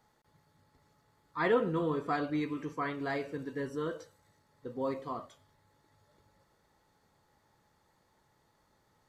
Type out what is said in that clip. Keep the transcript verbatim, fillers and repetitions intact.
I don't know if I'll be able to find life in the desert, the boy thought.